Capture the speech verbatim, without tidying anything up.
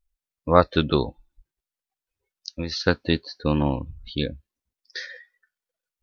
what to do. We set it to null here.